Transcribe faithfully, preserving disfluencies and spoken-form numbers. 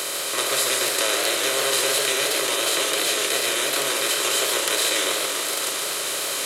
Ma questi dettagli devono essere spiegati in modo semplice e diventano un discorso complessivo.